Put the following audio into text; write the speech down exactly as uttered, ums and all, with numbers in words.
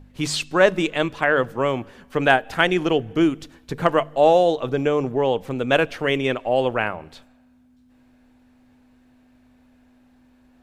He spread the empire of Rome from that tiny little boot to cover all of the known world, from the Mediterranean all around.